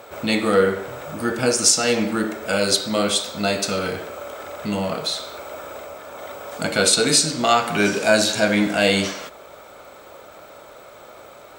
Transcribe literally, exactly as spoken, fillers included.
Negro grip has the same grip as most NATO knives. Okay, so this is marketed as having a